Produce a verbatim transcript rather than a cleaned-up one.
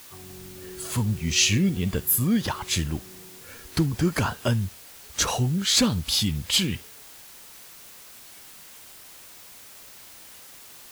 风雨十年的滋雅之路，懂得感恩，崇尚品质。